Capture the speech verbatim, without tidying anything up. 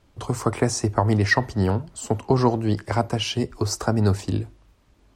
Autrefois classés parmi les champignons, sont aujourd'hui rattachés aux straminophilles.